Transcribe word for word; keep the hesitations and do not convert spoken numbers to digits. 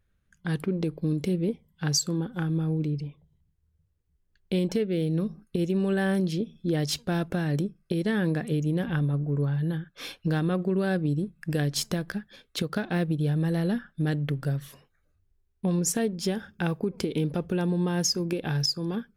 atudde ku ntebe asoma amawulire. Entebe eno eri mu langi ya kipaapaali era nga erina amagulu ana, ng'amagulu abiri ga kitaka kyokka abiri amalala maddugavu. Omusajja akutte empapula mu maaso ge asoma